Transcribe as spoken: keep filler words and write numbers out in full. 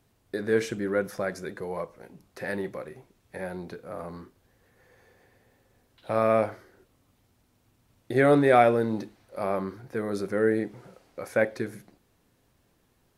there should be red flags that go up to anybody. And um, uh, here on the island, um, there was a very effective